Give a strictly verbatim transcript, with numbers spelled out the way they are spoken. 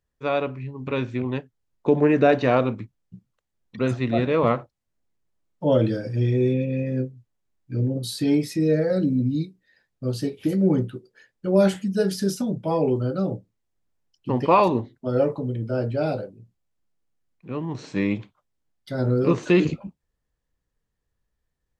árabes no Brasil, né? Comunidade árabe brasileira é lá. Olha, é, eu não sei se é ali, eu sei que tem muito. Eu acho que deve ser São Paulo, não é não? Que São tem Paulo? a maior comunidade árabe. Eu não sei. Cara, Eu eu sei que,